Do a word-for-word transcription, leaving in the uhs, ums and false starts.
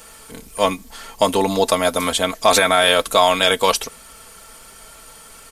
on, on tullut muutamia tämmöisiä asianajia, jotka on erikoistunut